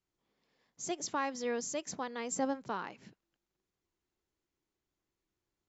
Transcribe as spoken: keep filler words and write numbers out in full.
six five zero six one nine seven five